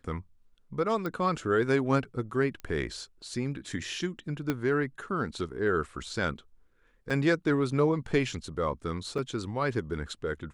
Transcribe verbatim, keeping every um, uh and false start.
them, but on the contrary they went a great pace, seemed to shoot into the very currents of air for scent, and yet there was no impatience about them such as might have been expected